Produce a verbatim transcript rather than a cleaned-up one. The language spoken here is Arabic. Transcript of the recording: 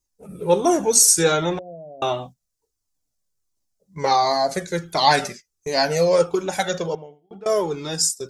والله بص يعني انا مع فكرة عادي، يعني هو كل حاجة تبقى موجودة والناس